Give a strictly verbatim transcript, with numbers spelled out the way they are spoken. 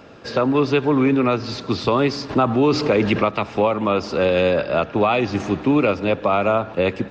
Estamos evoluindo nas discussões na busca aí de plataformas é, atuais e futuras, né, para é, que